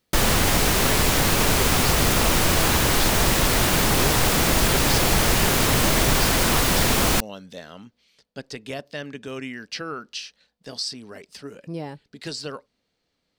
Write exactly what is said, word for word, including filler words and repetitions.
on them, but to get them to go to your church, they'll see right through it. Yeah. Because they're